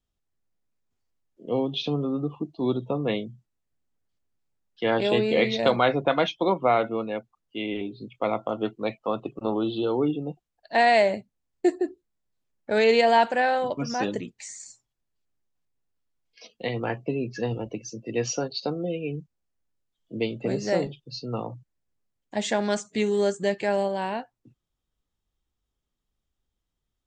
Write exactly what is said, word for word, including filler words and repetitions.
O Exterminador do Futuro também. Que eu Eu achei que, acho que é o iria. mais até mais provável, né? Porque a gente parar pra ver como é que tá a tecnologia hoje, né? É, eu iria lá E para você? Matrix. É, Matrix, é, Matrix é interessante também, hein? Bem Pois é. interessante, por sinal. Achar umas pílulas daquela lá.